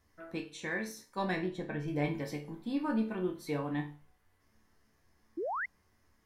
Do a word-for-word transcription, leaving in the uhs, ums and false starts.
Pictures come vicepresidente esecutivo di produzione.